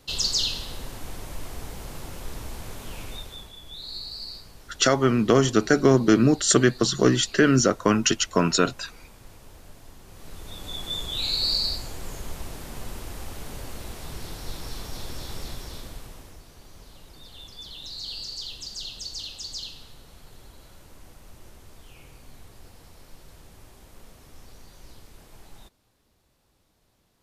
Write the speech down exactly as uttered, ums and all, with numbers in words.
Chciałbym dojść do tego, by móc sobie pozwolić tym zakończyć koncert.